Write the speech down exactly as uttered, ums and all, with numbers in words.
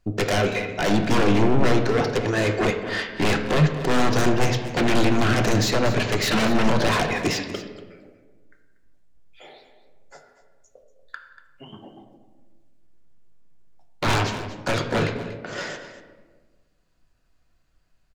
impecable. Ahí pido ayuda y todo hasta que me adecue. Y después puedo tal vez ponerle más atención a perfeccionarme en otras áreas, dices tú. Ah, tal cual.